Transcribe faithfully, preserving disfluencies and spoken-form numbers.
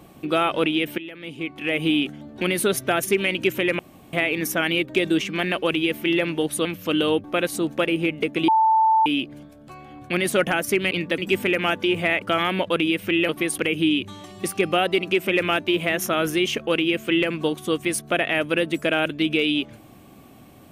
और ये film hit रही। उन्नीस सौ सतासी में इनकी फिल्म है इंसानियत के दुश्मन और ये फिल्म बॉक्स ऑफिस फ्लॉप पर सुपर हिट निकली। उन्नीस सौ अठासी में इनकी फिल्म आती है काम और ये फिल्म ऑफिस पर रही। इसके बाद इनकी फिल्म आती है साजिश और ये फिल्म बॉक्स ऑफिस पर एवरेज करार दी गई।